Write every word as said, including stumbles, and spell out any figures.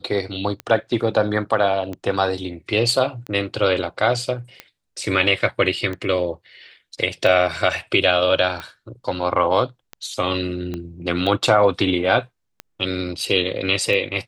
que es muy práctico también para el tema de limpieza dentro de la casa. Si manejas, por ejemplo, estas aspiradoras como robot, son de mucha utilidad en, se- en ese, en